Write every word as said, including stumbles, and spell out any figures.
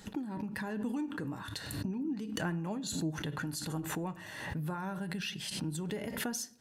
haben Karl berühmt gemacht. Nun liegt ein neues Buch der Künstlerin vor, Wahre Geschichten, so der etwas